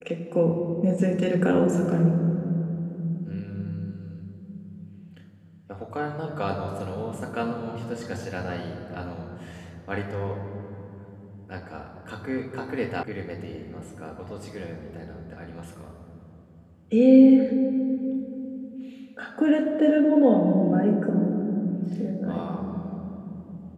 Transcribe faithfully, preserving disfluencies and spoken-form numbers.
結構根付いてるから、大阪に。うーん。いや、他なんかあの、その大阪の人しか知らない、あの、割と、なんか、かく、隠れたグルメと言いますか、ご当地グルメみたいなのってありますか？えー、隠れてるものはもうないかもしれないな。ああ